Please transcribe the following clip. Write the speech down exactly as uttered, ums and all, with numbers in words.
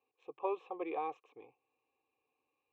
Suppose somebody asks me,